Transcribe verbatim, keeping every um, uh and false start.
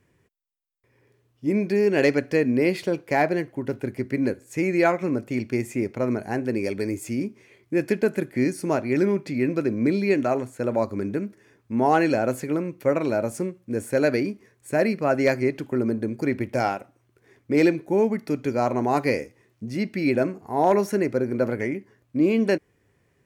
இன்று நடைபெற்ற national cabinet கூட்டத்திற்கு பின்னர் செய்தியாளர்கள் மத்தியில் பேசிய பிரதமர் ஆந்தனி அல்பனீசி இந்த திட்டத்திற்கு சுமார் எழுநூற்றி எண்பது மில்லியன் டாலர் செலவாகும் என்றும் மாநில அரசுகளும் பெடரல் அரசும் இந்த செலவை சரி பாதியாக ஏற்றுக்கொள்ளும் என்றும் குறிப்பிட்டார். மேலும் கோவிட் தொற்று காரணமாக ஜிபியிடம் ஆலோசனை பெறுகின்றவர்கள் நீண்ட